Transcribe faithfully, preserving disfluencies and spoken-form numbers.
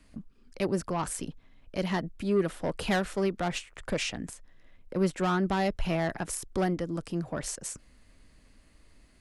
It was glossy. It had beautiful, carefully brushed cushions. It was drawn by a pair of splendid-looking horses.